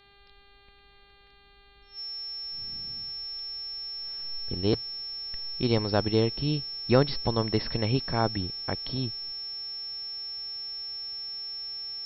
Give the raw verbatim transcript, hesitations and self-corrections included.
Beleza? Iremos abrir aqui. E onde está o nome da screen R? Cabe aqui